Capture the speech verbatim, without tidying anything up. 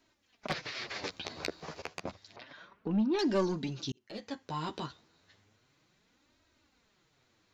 У меня, голубенький, это папа.